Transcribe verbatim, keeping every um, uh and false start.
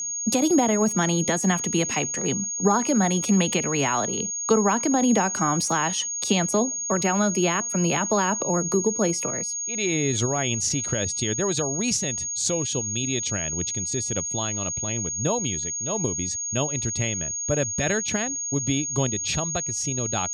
Getting better with money doesn't have to be a pipe dream. Rocket Money can make it a reality. Go to rocketmoney.com slash cancel or download the app from the Apple app or Google Play stores. It is Ryan Seacrest here. There was a recent social media trend which consisted of flying on a plane with no music, no movies, no entertainment. But a better trend would be going to chumba casino dot